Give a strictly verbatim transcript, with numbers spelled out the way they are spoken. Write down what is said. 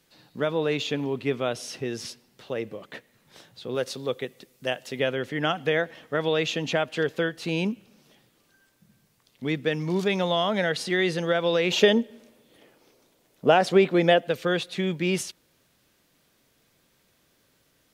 Revelation will give us his playbook. So let's look at that together. If you're not there, Revelation chapter thirteen. We've been moving along in our series in Revelation. Last week we met the first two beasts.